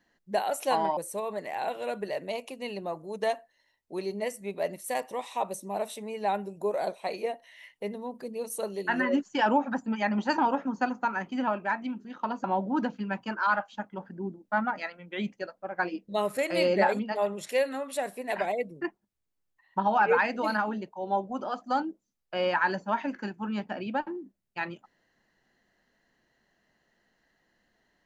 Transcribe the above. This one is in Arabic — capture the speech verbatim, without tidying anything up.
ده اصلا اه. بس هو من اغرب الاماكن اللي موجوده، واللي الناس بيبقى نفسها تروحها، بس ما اعرفش مين اللي عنده الجرأة الحقيقه انه ممكن يوصل انا لل. نفسي اروح، بس يعني مش لازم اروح مثلث طبعا، اكيد هو اللي بيعدي من فوقيه خلاص موجوده في المكان، اعرف شكله حدوده فاهمه، يعني من بعيد كده اتفرج عليه. ما هو فين آه لا البعيد؟ مين ما هو أك... المشكله ان هم مش عارفين ابعاده. ما هو ابعاده انا هقول لك، هو موجود اصلا آه على سواحل كاليفورنيا تقريبا، يعني